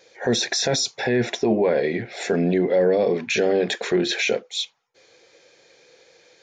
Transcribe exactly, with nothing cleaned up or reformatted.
Her success paved the way for new era of giant cruise ships.